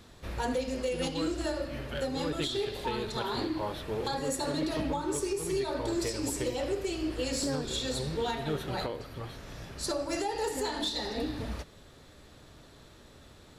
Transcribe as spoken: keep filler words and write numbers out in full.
And they, they renew the, the membership on time. Have they submitted one C C or two C C? Everything is no, just black and white. So with that assumption,